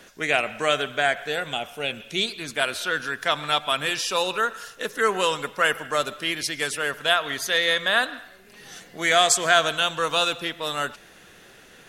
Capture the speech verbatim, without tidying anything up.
We got a brother back there, my friend Pete, who's got a surgery coming up on his shoulder. If you're willing to pray for Brother Pete as he gets ready for that, will you say amen? Amen. We also have a number of other people in our